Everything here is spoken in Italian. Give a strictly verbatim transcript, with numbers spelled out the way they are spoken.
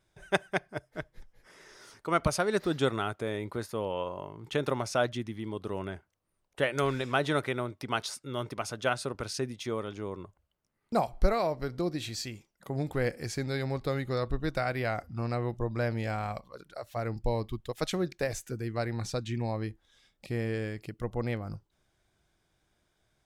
Come passavi le tue giornate in questo centro massaggi di Vimodrone? Cioè, non, immagino che non ti, ma- non ti massaggiassero per sedici ore al giorno. No, però per dodici sì. Comunque, essendo io molto amico della proprietaria, non avevo problemi a, a fare un po' tutto. Facevo il test dei vari massaggi nuovi che, che proponevano.